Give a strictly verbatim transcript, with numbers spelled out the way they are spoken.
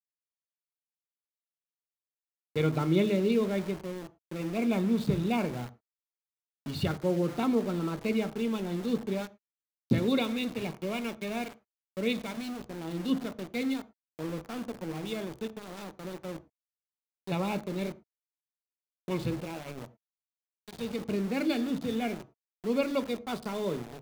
Pero también le digo que hay que prender las luces largas. Y si acogotamos con la materia prima en la industria, seguramente las que van a quedar por el camino son las industrias pequeñas, por lo tanto, por la vía de los hechos la van a tener, la van a tener concentrada ahí. Entonces hay que prender las luces largas, no ver lo que pasa hoy.